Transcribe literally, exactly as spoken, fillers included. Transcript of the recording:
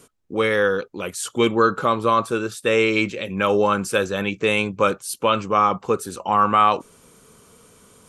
where like Squidward comes onto the stage and no one says anything, but SpongeBob puts his arm out